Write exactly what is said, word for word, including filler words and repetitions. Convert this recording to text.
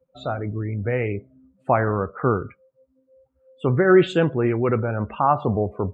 side of Green Bay, fire occurred. So very simply, it would have been impossible for